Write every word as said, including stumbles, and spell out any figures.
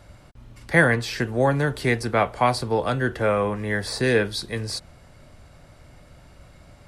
Parents should warn their kids about possible undertow near sieves in